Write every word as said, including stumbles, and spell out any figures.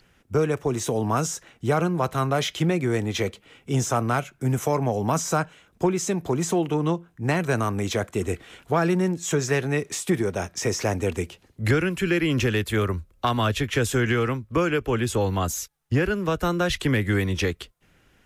Böyle polis olmaz, yarın vatandaş kime güvenecek? İnsanlar üniforma olmazsa polisin polis olduğunu nereden anlayacak dedi. Valinin sözlerini stüdyoda seslendirdik. Görüntüleri inceletiyorum ama açıkça söylüyorum, böyle polis olmaz. Yarın vatandaş kime güvenecek?